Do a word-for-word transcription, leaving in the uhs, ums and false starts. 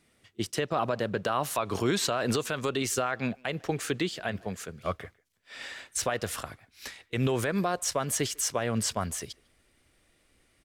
Ich tippe aber, der Bedarf war größer. Insofern würde ich sagen, ein Punkt für dich, ein Punkt für mich. Okay. Zweite Frage. Im November zweitausendzweiundzwanzig